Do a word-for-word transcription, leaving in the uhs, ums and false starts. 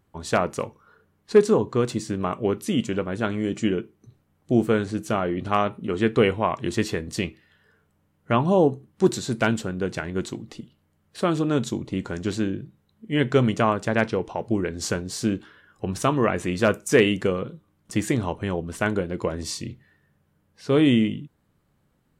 往下走。所以这首歌其实蛮，我自己觉得蛮像音乐剧的部分是在于它有些对话，有些前进，然后不只是单纯的讲一个主题。虽然说那个主题可能就是因为歌名叫加加酒跑步人生，是我们 summarize 一下这一个即兴好朋友我们三个人的关系，所以